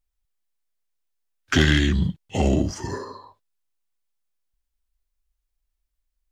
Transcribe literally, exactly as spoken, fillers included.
Game over.